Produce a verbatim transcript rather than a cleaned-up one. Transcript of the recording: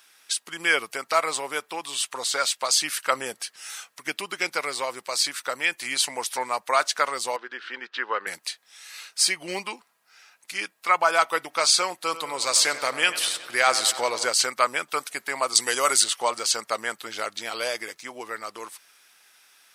Primeiro, tentar resolver todos os processos pacificamente, porque tudo que a gente resolve pacificamente, e isso mostrou na prática, resolve definitivamente. Segundo, que trabalhar com a educação, tanto nos assentamentos, criar as escolas de assentamento, tanto que tem uma das melhores escolas de assentamento em Jardim Alegre, aqui o governador